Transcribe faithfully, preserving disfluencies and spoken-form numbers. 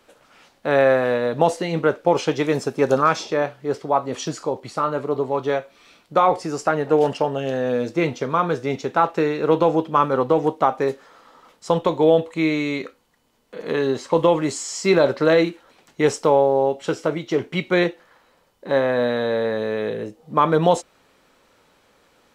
E, mocny imbret Porsche dziewięćset jedenaście, jest ładnie wszystko opisane w rodowodzie. Do aukcji zostanie dołączone zdjęcie mamy, zdjęcie taty, rodowód mamy, rodowód taty. Są to gołąbki z hodowli Sillert Ley, jest to przedstawiciel Pipy. E, mamy most